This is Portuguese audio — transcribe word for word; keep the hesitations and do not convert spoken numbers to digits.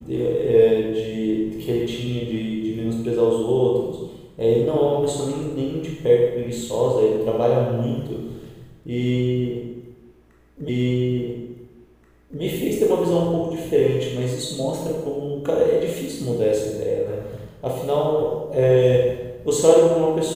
de, é, de, que ele tinha de, de menosprezar os outros. É, ele não é uma pessoa nem, nem de perto preguiçosa, ele trabalha muito e, e me fez ter uma visão um pouco diferente, mas isso mostra como, cara, é difícil mudar essa ideia, né? Afinal, é, você olha para uma pessoa